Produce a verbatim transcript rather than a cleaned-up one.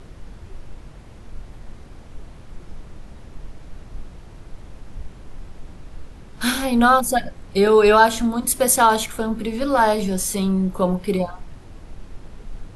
Ai, nossa, eu, eu acho muito especial, acho que foi um privilégio, assim, como criança.